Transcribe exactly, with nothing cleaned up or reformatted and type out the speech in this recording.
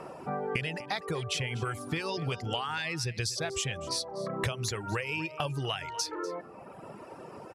In an echo chamber filled with lies and deceptions comes a ray of light.